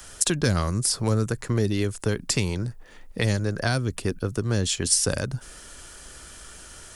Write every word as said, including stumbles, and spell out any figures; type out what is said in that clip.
Mister Downs, one of the Committee of Thirteen, and an advocate of the measures, said,